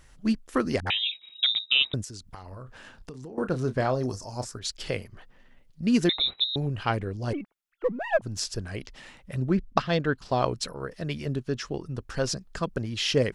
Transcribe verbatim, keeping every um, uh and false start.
Weep for the Prince's power. The Lord of the Valley with offers came. Neither moon hide her light tonight, and weep behind her clouds or any individual in the present company's shade.